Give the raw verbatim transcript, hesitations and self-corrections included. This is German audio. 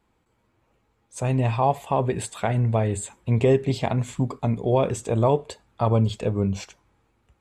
Seine Haarfarbe ist rein weiß, ein gelblicher Anflug an Ohr ist erlaubt, aber nicht erwünscht.